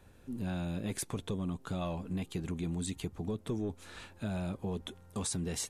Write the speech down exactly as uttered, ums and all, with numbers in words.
eksportovano kao neke druge muzike, pogotovo od osamdesetih